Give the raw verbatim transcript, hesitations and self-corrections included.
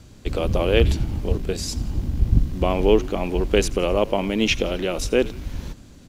կատարել որպես բանվոր կամ որպես պրարապ ամեն ինչ կարելի ասել